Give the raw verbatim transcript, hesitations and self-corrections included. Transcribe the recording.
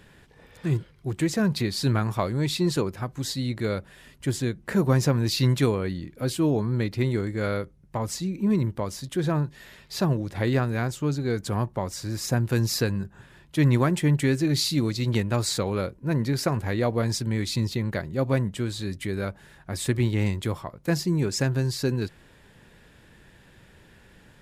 对，我觉得这样解释蛮好，因为新手他不是一个就是客观上面的新旧而已，而是说我们每天有一个保持，因为你保持就像上舞台一样，人家说这个总要保持三分生，就你完全觉得这个戏我已经演到熟了，那你这个上台要不然是没有新鲜感，要不然你就是觉得啊随便演演就好，但是你有三分生的